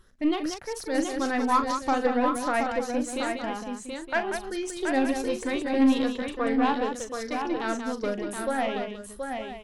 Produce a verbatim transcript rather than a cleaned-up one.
The next Christmas, when I walked by the roadside to see Santa, I was pleased to notice a great many of the toy rabbits sticking out of the loaded sleigh.